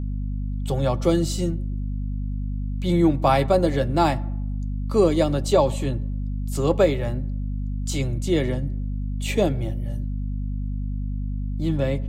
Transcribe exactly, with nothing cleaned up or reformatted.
总要专心，并用百般的忍耐、各样的教训责备人、警戒人、劝勉人。因为